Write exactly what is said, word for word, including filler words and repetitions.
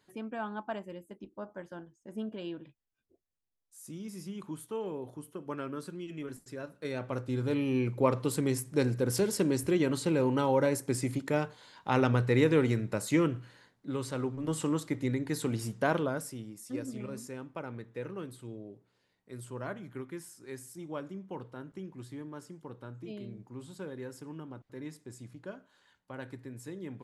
Siempre van a aparecer este tipo de personas. Es increíble. Sí, sí, sí, justo, justo, bueno, al menos en mi universidad, eh, a partir del cuarto semestre, del tercer semestre ya no se le da una hora específica a la materia de orientación. Los alumnos son los que tienen que solicitarlas y si así lo Ujú. desean para meterlo en su, en su horario. Y creo que es, es igual de importante, inclusive más importante y que Sí. incluso se debería hacer una materia específica para que te enseñen.